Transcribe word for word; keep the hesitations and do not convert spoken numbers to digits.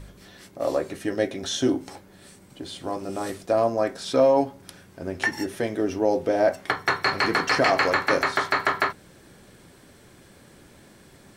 Uh, like if you're making soup, just run the knife down like so, and then keep your fingers rolled back and give a chop like this.